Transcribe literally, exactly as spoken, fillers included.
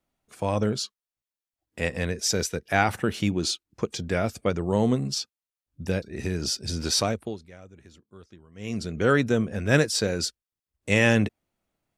fathers. And, and it says that after he was put to death by the Romans, that his, his disciples gathered his earthly remains and buried them. And then it says, and